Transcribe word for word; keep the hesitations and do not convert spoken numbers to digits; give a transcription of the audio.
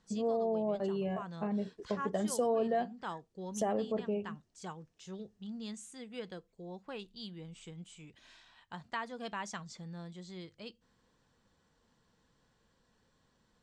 机构的委员长的话呢，他就会领导国民力量党角逐明年四月的国会议员选举啊，大家就可以把它想成呢，就是哎。